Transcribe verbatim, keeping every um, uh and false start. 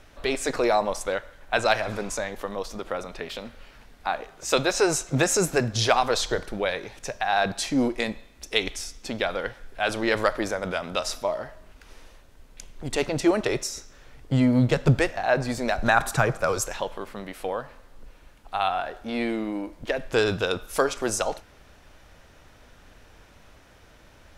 basically almost there, as I have been saying for most of the presentation. Uh, so this is, this is the JavaScript way to add two int eights together as we have represented them thus far. You take in two int eights, you get the bit adds using that mapped type that was the helper from before. Uh, you get the, the first result